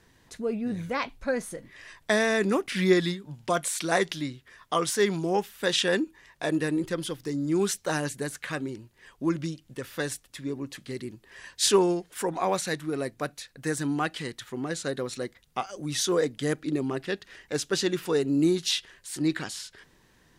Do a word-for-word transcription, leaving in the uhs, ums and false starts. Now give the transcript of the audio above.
Were you yeah. that person? Uh, not really, but slightly. I'll say more fashion, and then in terms of the new styles that's coming, we'll be the first to be able to get in. So from our side, we were like, but there's a market. From my side, I was like, uh, we saw a gap in the market, especially for a niche sneakers.